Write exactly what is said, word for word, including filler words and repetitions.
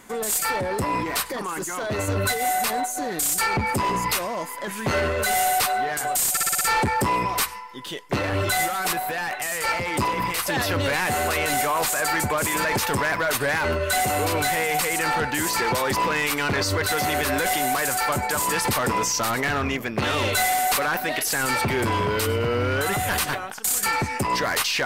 Like Kelly, yeah, that's on, the go. Size of Dave Henson. He plays golf every day. Yeah. You can't, yeah, he rhymed with that. Hey, hey, Dave Henson, Shabbat, playing golf. Everybody likes to rap, rap, rap. Boom, hey, Hayden produced it while he's playing on his Switch. Wasn't even looking, might have fucked up this part of the song. I don't even know, but I think it sounds good. Try.